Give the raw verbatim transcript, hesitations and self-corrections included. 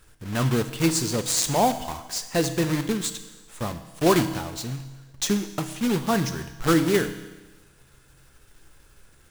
The number of cases of smallpox has been reduced from forty thousand to a few hundred per year.